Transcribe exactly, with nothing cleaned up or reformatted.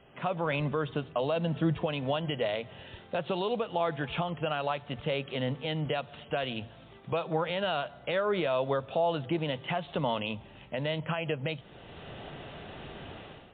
covering verses eleven through twenty-one today. That's a little bit larger chunk than I like to take in an in-depth study. But we're in an area where Paul is giving a testimony and then kind of making